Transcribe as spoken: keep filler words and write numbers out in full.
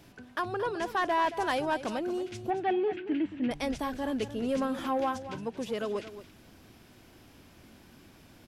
amma nan na fada tana yi wa kamar ni kun ga list list na yan takarar da kin yi man hawa babba kujerar